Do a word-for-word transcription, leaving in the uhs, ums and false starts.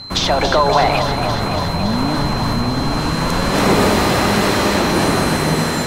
Show to go away.